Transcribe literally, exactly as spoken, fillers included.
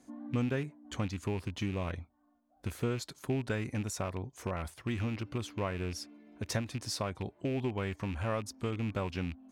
Monday, twenty-fourth of July, the first full day in the saddle for our three hundred plus riders attempting to cycle all the way from Heradsbergen, Belgium